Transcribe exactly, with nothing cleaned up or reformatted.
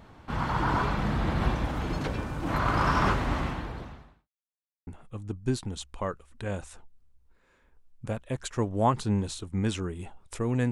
Of the business part of death. That extra wantonness of misery thrown in